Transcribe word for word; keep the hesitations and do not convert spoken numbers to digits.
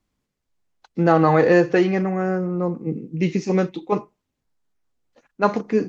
Não, não, a tainha não é. Não, dificilmente. tu- quando- Não, porque